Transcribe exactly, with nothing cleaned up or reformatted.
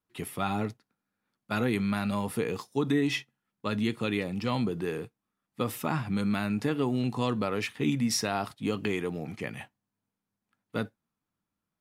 که فرد برای منافع خودش باید یه کاری انجام بده و فهم منطق اون کار براش خیلی سخت یا غیر ممکنه و